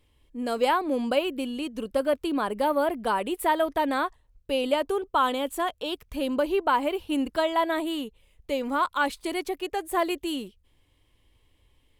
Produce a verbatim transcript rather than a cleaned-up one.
नव्या मुंबई दिल्ली द्रुतगती मार्गावर गाडी चालवताना पेल्यातून पाण्याचा एक थेंबही बाहेर हिंदकळला नाही तेव्हा आश्चर्यचकितच झाली ती.